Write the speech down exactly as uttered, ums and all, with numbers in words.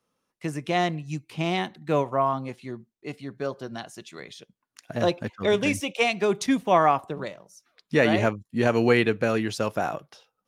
'Cause again, you can't go wrong if you're if you're built in that situation. Yeah, like, totally or at least agree. it can't go too far off the rails. Yeah, you Right? have you have a way to bail yourself out.